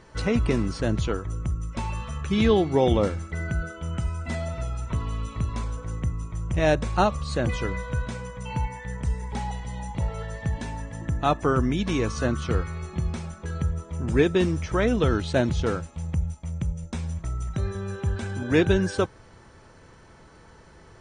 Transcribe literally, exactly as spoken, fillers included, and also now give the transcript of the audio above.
Take-in sensor, peel roller, head-up sensor, upper media sensor, ribbon trailer sensor, ribbon support,